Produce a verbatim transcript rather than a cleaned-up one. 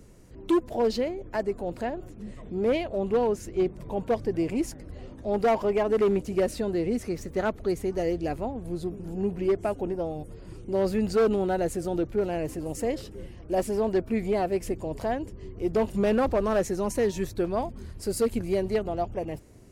Tout projet a des contraintes, mais on doit aussi, et comporte des risques. On doit regarder les mitigations des risques, et cetera pour essayer d'aller de l'avant. Vous, vous n'oubliez pas qu'on est dans, dans une zone où on a la saison de pluie, on a la saison sèche. La saison de pluie vient avec ses contraintes. Et donc maintenant, pendant la saison sèche, justement, c'est ce qu'ils viennent dire dans leur planète.